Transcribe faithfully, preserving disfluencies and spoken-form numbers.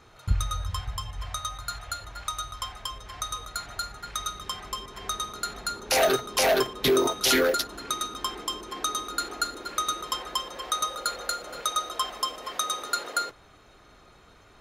Can, can you hear it?